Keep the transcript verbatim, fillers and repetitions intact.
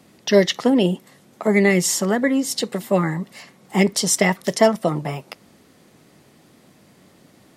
George Clooney organized celebrities to perform and to staff the telephone bank.